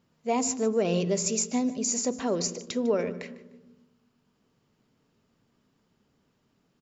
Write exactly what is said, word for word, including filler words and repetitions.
That's the way the system is supposed to work.